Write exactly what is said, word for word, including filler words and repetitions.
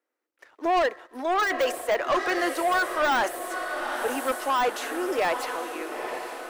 "Lord, Lord," they said, "open the door for us." But he replied, "Truly I tell you,